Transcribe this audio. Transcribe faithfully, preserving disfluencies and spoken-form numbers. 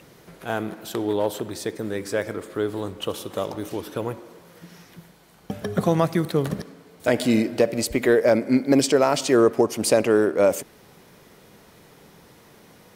Um, so we'll also be seeking the executive approval and trust that that will be forthcoming. I call Matthew O'Toole. Thank you, Deputy Speaker. Um, Minister, last year a report from Centre uh,